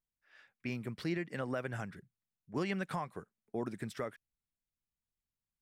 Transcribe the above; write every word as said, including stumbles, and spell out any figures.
Being completed in eleven hundred, William the Conqueror ordered the construction